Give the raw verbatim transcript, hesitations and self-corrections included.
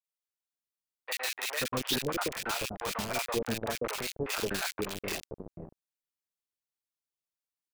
En el primer consejo nacional fue nombrado prefecto de la provincia.